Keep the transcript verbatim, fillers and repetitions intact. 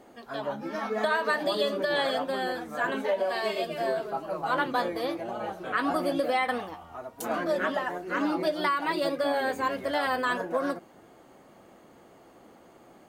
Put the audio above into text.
வந்து எங்க எங்க சனம் எங்க குளம் வந்து அம்பு வில்லு வேடணுங்க. அம்பு இல்லாம எங்க சனத்துல நாங்க பொண்ணு